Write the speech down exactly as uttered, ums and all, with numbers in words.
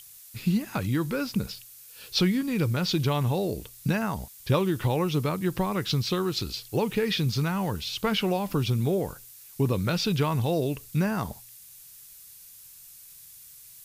Yeah, your business. So you need a message on hold. Now, tell your callers about your products and services, locations and hours, special offers, and more with a message on hold now.